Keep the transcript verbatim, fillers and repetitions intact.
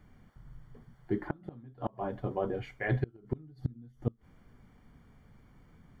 Bekannter Mitarbeiter war der spätere Bundesminister